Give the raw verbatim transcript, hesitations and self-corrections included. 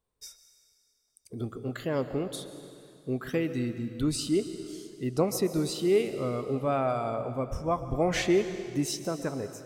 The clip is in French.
Donc on crée un compte, on crée des, des dossiers, et dans ces dossiers, euh, on va, on va pouvoir brancher des sites internet.